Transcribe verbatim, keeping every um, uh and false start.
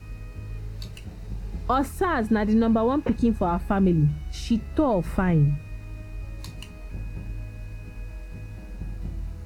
Osas na the number one pikin for her family. She tall fine.